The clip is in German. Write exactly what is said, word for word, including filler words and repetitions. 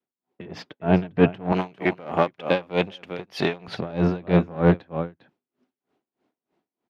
Ist eine Betonung überhaupt erwünscht beziehungsweise gewollt?